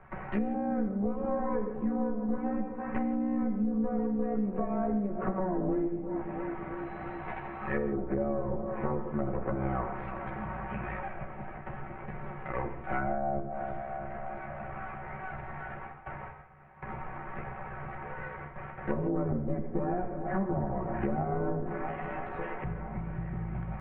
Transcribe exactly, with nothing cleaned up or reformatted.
Here we go, first metal now. Don't let them get that. Come on, guys.